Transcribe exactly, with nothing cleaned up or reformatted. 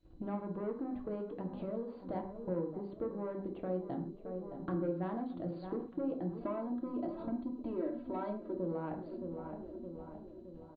Nor a broken twig, a careless step, or a whispered word betrayed them, and they vanished as swiftly and silently as hunted deer flying for their lives.